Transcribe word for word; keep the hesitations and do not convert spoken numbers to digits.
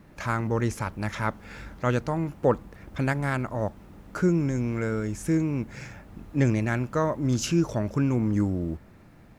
ทางบริษัทนะครับเราจะต้องปลดพนักงานออกครึ่งหนึ่งเลยซึ่งหนึ่งในนั้นก็มีชื่อของคุณหนุ่มอยู่